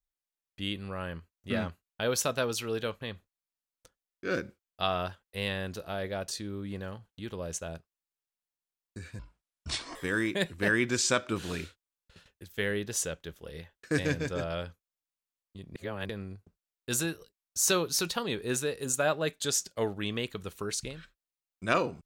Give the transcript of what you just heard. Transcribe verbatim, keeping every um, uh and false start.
Beat and Rhyme. Yeah. Mm. I always thought that was a really dope name. Good. Uh, and I got to, you know, utilize that. very, very deceptively. Very deceptively. And, uh, you go ahead and is it, so, so tell me, is it, is that like just a remake of the first game? No,